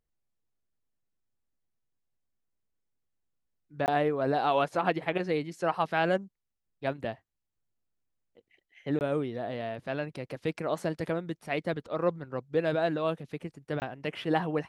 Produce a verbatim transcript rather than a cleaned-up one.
بقى ايوه، لا هو الصراحه دي حاجه زي دي الصراحه فعلا جامده. حلوه قوي، لا يا فعلا ك... كفكره اصلا انت كمان بت- ساعتها بتقرب من ربنا بقى، اللي هو كفكره انت ما عندكش لهو